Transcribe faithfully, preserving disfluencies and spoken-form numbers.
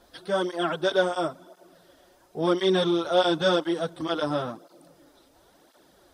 الأحكام أعدلها ومن الآداب أكملها.